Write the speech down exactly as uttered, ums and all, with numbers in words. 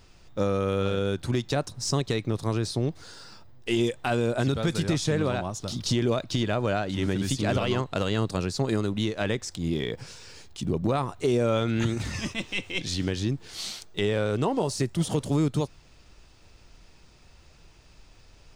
euh, tous les quatre, cinq avec notre ingé son. Et à, à notre petite échelle, voilà, qui, qui, est là, qui est là, voilà, il est magnifique. Adrien, Adrien, notre ingé son, et on a oublié Alex qui est, qui doit boire. Et euh, j'imagine. Et euh, non, bon, on s'est tous retrouvés autour.